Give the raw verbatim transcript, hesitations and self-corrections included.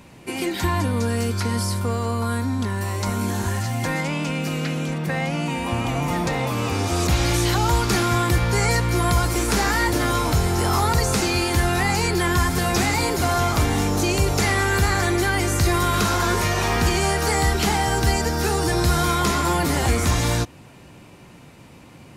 We can hide away just for one night. Breathe, breathe, breathe. Just hold on a bit more, 'cause I know you only see the rain, not the rainbow. Deep down I know you're strong. Give them hell, baby, prove them wrong.